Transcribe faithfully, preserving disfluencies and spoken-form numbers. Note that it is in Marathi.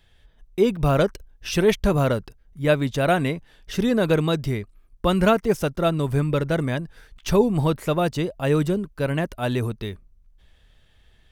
एक भारत श्रेष्ठ भारत या विचाराने श्रीनगरमध्ये पंधरा ते सतरा नोव्हेंबर दरम्यान छऊ महोत्सवाचे आयोजन करण्यात आले होते.